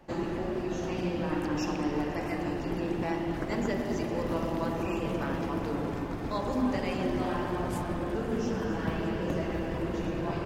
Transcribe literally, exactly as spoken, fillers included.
Fehérváltása mellett fekete kivéve nemzetközi forgalomban ezért várható. A vonat elején található vörös